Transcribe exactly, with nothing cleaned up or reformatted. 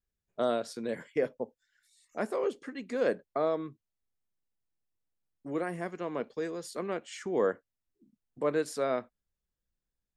uh, scenario. I thought it was pretty good. Um, would I have it on my playlist? I'm not sure, but it's uh,